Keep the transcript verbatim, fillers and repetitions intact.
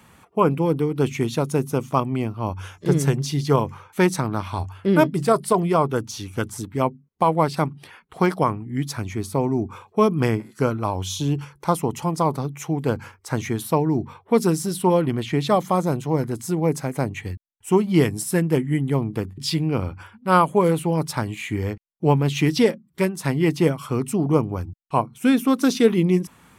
或很多很多的学校在这方面哈的成绩就非常的好、嗯、那比较重要的几个指标包括像推广与产学收入，或每个老师他所创造出的产学收入，或者是说你们学校发展出来的智慧财产权所衍生的运用的金额，那或者说产学我们学界跟产业界合著论文。好，所以说这些零零